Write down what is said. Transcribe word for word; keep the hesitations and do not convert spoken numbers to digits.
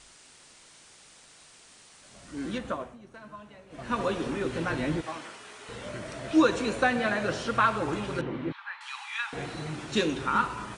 你找第三方鉴定，看我有没有跟他联系方式。过去三年来的十八个我用过的手机是在纽约警察